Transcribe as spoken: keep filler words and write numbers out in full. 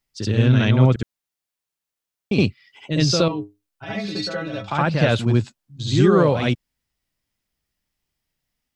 and I know what they're doing. And so I actually started that podcast with zero idea